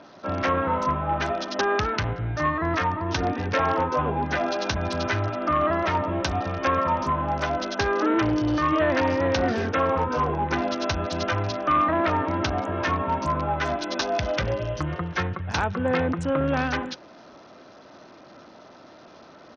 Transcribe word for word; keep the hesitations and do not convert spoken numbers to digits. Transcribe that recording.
I've learned to laugh